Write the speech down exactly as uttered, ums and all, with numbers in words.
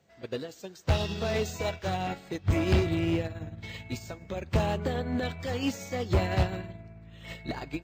Madalas ang standby sa cafeteria, isang barkada na kaisaya, laging